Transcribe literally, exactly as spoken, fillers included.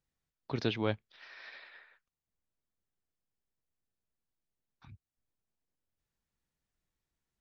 Curtas bué.